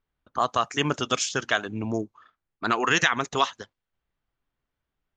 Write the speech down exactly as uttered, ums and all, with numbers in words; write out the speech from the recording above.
اتقطعت ليه؟ ما تقدرش ترجع للنمو. ما انا اوريدي عملت واحده.